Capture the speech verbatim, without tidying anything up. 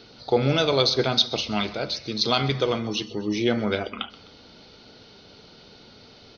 com una de les grans personalitats dins l'àmbit de la musicologia moderna.